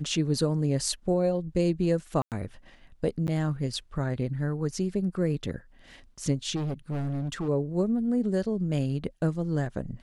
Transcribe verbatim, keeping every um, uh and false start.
She was only a spoiled baby of five, but now his pride in her was even greater, since she had grown into a womanly little maid of eleven.